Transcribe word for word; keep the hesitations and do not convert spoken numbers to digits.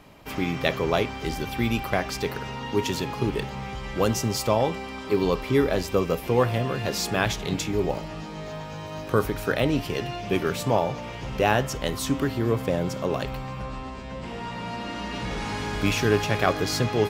three D Deco Lite is the three D crack sticker, which is included. Once installed, it will appear as though the Thor hammer has smashed into your wall. Perfect for any kid, big or small, dads and superhero fans alike. Be sure to check out the simple